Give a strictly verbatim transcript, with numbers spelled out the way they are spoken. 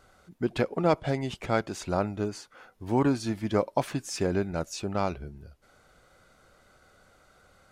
Mit der Unabhängigkeit des Landes wurde sie wieder offizielle Nationalhymne.